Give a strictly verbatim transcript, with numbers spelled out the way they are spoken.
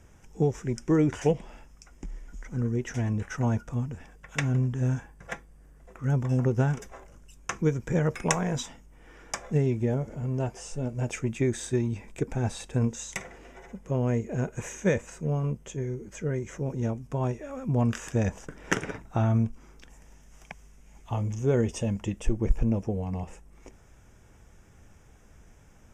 awfully brutal trying to reach around the tripod and uh, grab hold of that with a pair of pliers. There you go, and that's uh, that's reduced the capacitance by uh, a fifth. One, two, three, four. Yeah, by uh, one fifth. Um, I'm very tempted to whip another one off.